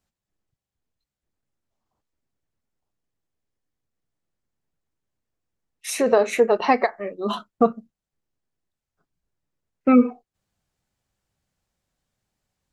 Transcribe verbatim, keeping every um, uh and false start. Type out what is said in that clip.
是的，是的，太感人了。嗯。